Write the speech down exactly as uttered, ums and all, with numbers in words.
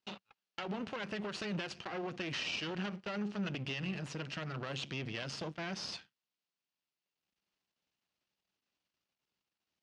at one point, I think we're saying that's probably what they should have done from the beginning instead of trying to rush B V S so fast.